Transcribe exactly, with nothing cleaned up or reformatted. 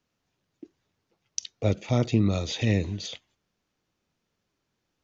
But Fatima's hands.